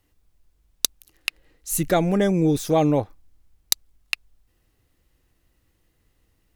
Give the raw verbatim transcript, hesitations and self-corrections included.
Sika mune nggu suano.